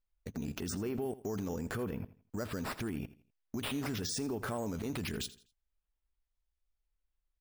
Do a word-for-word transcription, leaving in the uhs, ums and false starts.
technique is label ordinal encoding, reference three, which uses a single column of integers.